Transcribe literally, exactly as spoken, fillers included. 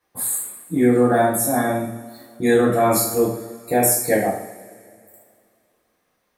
Eurodance and Eurodance group Cascada.